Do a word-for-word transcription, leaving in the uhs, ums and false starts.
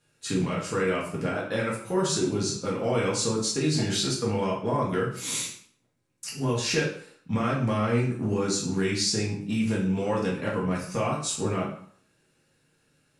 too much right off the bat. And of course it was an oil, so it stays in your system a lot longer. Well, shit, my mind was racing even more than ever. My thoughts were not